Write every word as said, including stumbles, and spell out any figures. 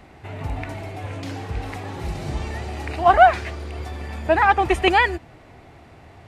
Suara! Sana atong testingan!